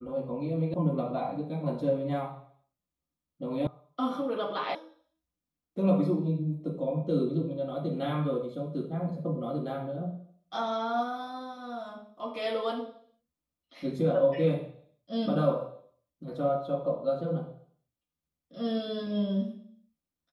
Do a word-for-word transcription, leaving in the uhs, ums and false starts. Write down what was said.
Rồi có nghĩa mình không được lặp lại giữa các lần chơi với nhau. Đồng ý không? Ờ, không được lặp lại. Tức là ví dụ như từ có một từ, ví dụ mình đã nói từ nam rồi thì trong từ khác mình sẽ không được nói từ nam nữa. À, ok luôn. Được chưa? Ok. Ừ. Bắt đầu. Để cho cho cậu ra trước nào. Ừ.